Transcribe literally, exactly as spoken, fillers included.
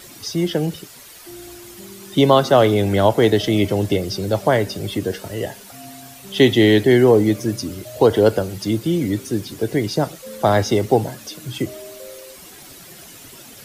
牺牲品。披毛效应描绘的是一种典型的坏情绪的传染，是指对弱于自己或者等级低于自己的对象发泄不满情绪。